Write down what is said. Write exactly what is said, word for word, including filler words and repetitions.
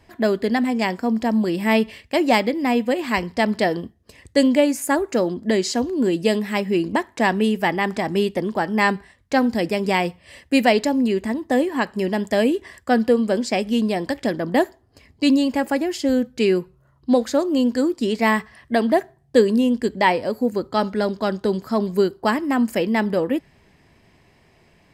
bắt đầu từ năm hai nghìn không trăm mười hai, kéo dài đến nay với hàng trăm trận, từng gây xáo trộn đời sống người dân hai huyện Bắc Trà My và Nam Trà My, tỉnh Quảng Nam trong thời gian dài. Vì vậy, trong nhiều tháng tới hoặc nhiều năm tới, Kon Tum vẫn sẽ ghi nhận các trận động đất. Tuy nhiên, theo Phó giáo sư Triều, một số nghiên cứu chỉ ra động đất tự nhiên cực đại ở khu vực Kon Plong, Kon Tum không vượt quá năm phẩy năm độ Richter.